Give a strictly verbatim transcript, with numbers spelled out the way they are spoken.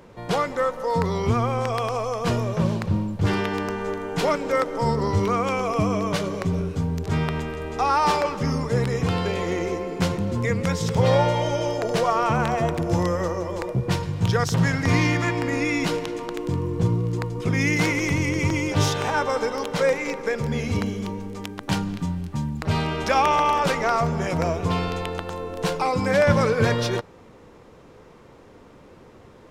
Wonderful love, wonderful love. I'll do anything in this whole wide world. Just believe in me. Please have a little faith in me. Darling, I'll never, I'll never let you